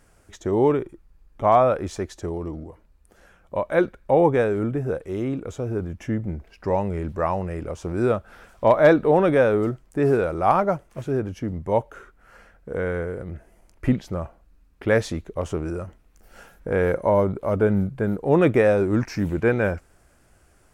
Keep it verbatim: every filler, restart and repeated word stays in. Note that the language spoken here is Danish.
seks til otte grader i seks til otte uger. Og alt overgæret øl, det hedder ale, og så hedder det typen strong ale, brown ale osv. Og alt undergæret øl, det hedder lager, og så hedder det typen bock, øh, pilsner, classic osv. Øh, og og den, den undergærede øltype, den er